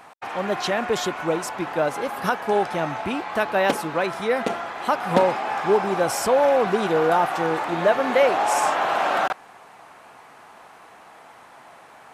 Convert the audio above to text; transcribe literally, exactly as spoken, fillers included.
on the championship race, because if Hakuho can beat Takayasu right here, Hakuho will be the sole leader after eleven days.